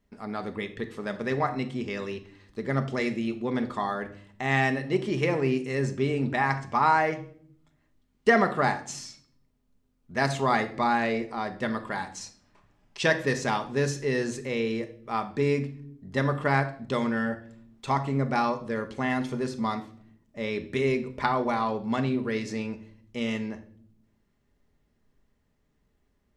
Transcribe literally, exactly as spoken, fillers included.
Another great pick for them, but they want Nikki Haley. They're going to play the woman card, and Nikki Haley is being backed by Democrats. That's right, by uh, Democrats. Check this out. This is a, a big Democrat donor talking about their plans for this month, a big powwow money raising in